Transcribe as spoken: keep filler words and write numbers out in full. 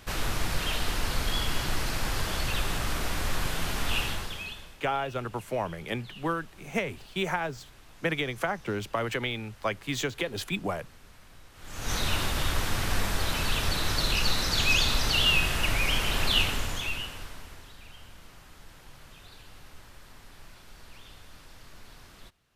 Guys underperforming, and we're, hey, he has mitigating factors, by which I mean, like, he's just getting his feet wet.